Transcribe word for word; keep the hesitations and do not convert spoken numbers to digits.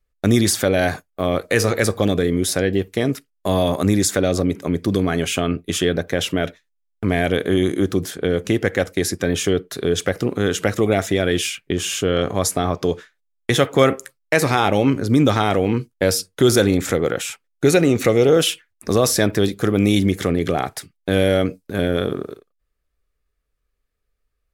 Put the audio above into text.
A NIRIS fele, a, ez, a, ez a kanadai műszer egyébként, a, a NIRIS fele az, amit, amit tudományosan is érdekes, mert, mert ő, ő tud képeket készíteni, sőt spektru, spektrográfiára is, is használható. És akkor ez a három, ez mind a három, ez közeli infravörös. Közeli infravörös az azt jelenti, hogy kb. négy mikronig lát. Ö, ö,